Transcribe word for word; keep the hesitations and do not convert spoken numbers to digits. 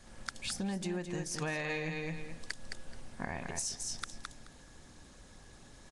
I'm just gonna do it this way. All right.